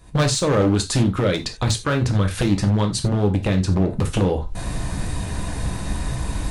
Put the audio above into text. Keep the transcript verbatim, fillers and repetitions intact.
My sorrow was too great. I sprang to my feet and once more began to walk the floor.